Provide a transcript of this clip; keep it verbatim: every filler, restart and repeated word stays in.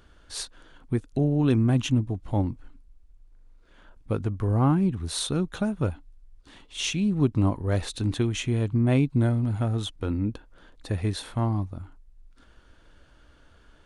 with all imaginable pomp. But the bride was so clever. She would not rest until she had made known her husband to his father.